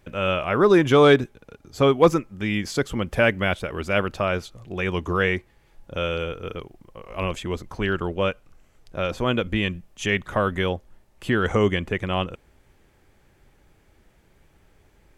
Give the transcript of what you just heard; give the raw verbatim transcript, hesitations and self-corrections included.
Uh, I really enjoyed, so it wasn't the six-woman tag match that was advertised, Layla Gray. Uh, I don't know if she wasn't cleared or what. Uh, so it ended up being Jade Cargill, Kiera Hogan taking on